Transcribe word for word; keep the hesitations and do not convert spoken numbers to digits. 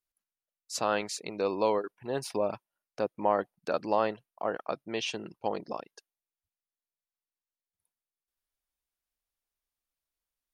Signs in the Lower Peninsula that mark that line are at Mission Point Light.